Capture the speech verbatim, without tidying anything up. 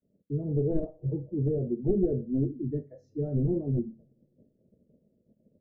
L'endroit est recouvert de goliadiers et d'acacias non embêtés.